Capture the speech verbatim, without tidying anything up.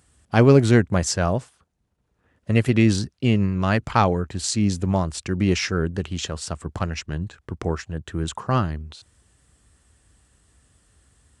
I will exert myself, and if it is in my power to seize the monster, be assured that he shall suffer punishment proportionate to his crimes.